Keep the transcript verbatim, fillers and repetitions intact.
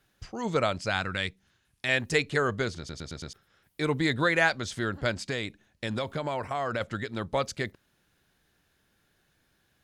prove it on Saturday, and take care of business. It'll be a great atmosphere in Penn State, and they'll come out hard after getting their butts kicked